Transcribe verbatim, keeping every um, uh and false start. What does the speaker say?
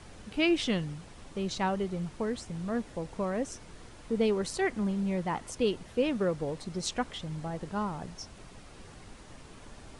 Vacation! They shouted in hoarse and mirthful chorus, for they were certainly near that state favorable to destruction by the gods.